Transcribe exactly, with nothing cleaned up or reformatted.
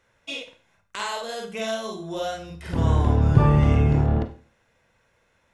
I will go one call.